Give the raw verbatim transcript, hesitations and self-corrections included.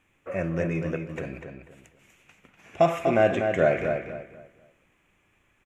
and Lenny Lipton. Puff the Magic Dragon.